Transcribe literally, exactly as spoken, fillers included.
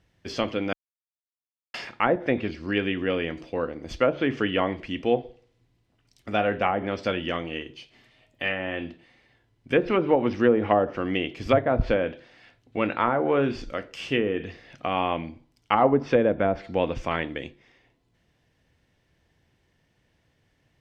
is something that I think is really, really important, especially for young people that are diagnosed at a young age. And this was what was really hard for me, because like I said, when I was a kid, um, I would say that basketball defined me.